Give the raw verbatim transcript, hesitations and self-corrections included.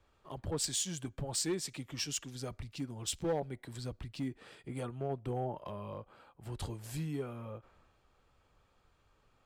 un processus de pensée, c'est quelque chose que vous appliquez dans le sport, mais que vous appliquez également dans euh, votre vie euh,